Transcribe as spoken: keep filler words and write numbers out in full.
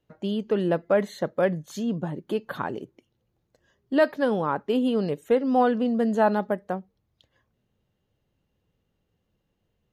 تو لپڑ شپڑ جی بھر کے کھا لیتی۔ لکھنؤ آتے ہی انہیں پھر مولوین بن جانا پڑتا۔